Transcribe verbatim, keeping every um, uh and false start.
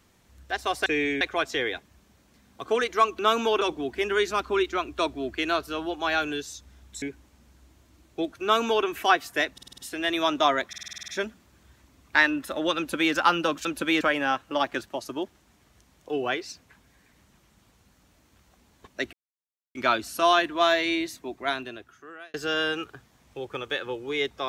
That's our second criteria. I call it drunk, no more dog walking. The reason I call it drunk dog walking is I want my owners to walk no more than five steps in any one direction, and I want them to be as undogged, them to be as trainer-like as possible, always. They can go sideways, walk round in a crescent, walk on a bit of a weird